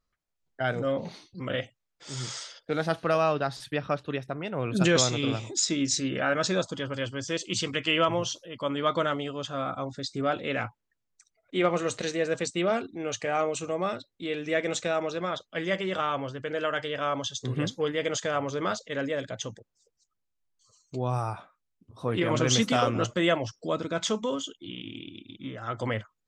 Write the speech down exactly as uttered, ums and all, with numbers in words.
Claro. No, hombre. ¿Tú los has probado? ¿Has viajado a Asturias también o los has Yo probado en sí, otro lado? sí, sí. Además he ido a Asturias varias veces y siempre que Ujú. íbamos, eh, cuando iba con amigos a, a un festival, era, íbamos los tres días de festival, nos quedábamos uno más y el día que nos quedábamos de más, el día que llegábamos, depende de la hora que llegábamos a Asturias, Ujú. o el día que nos quedábamos de más, era el día del cachopo. Guau. Joder, qué Íbamos a un hambre me está sitio, nos dando. pedíamos cuatro cachopos y, y a comer.